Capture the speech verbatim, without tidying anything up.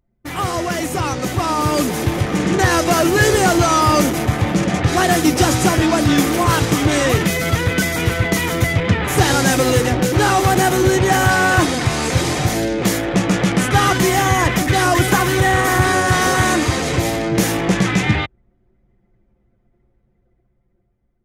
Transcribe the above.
Always on the phone, never leave me alone. Why don't you just tell me what you want from me? Said I'll never leave you, no I'll never leave you. Stop the end, no it's not the end.